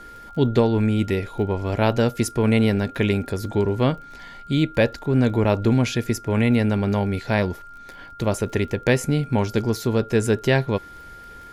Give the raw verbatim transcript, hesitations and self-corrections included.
Отдолу ми иде хубава рада в изпълнение на Калинка Сгурова и Петко на гора Думаше в изпълнение на Манол Михайлов. Това са трите песни, може да гласувате за тях в